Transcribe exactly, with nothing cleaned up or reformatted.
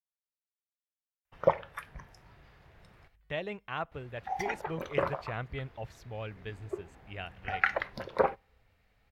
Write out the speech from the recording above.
Telling Apple that Facebook is the champion of small businesses. Yeah, right.